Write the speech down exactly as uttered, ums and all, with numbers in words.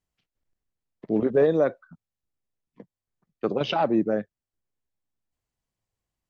وبيبين لك تتغير شعبي باين.